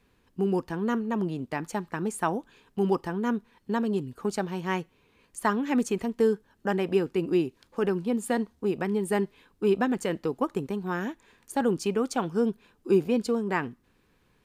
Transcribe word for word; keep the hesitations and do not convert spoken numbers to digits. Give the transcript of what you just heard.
mùng một tháng năm năm một nghìn tám trăm tám mươi sáu, mùng một tháng năm năm hai nghìn không trăm hai mươi hai. Sáng hai mươi chín tháng tư, đoàn đại biểu Tỉnh ủy, Hội đồng Nhân dân, Ủy ban Nhân dân, Ủy ban Mặt trận Tổ quốc tỉnh Thanh Hóa do đồng chí Đỗ Trọng Hưng, Ủy viên Trung ương Đảng,